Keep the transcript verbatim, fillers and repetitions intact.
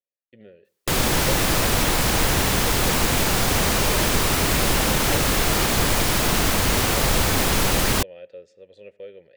Himmel. Und so weiter. Das ist aber so eine Folge um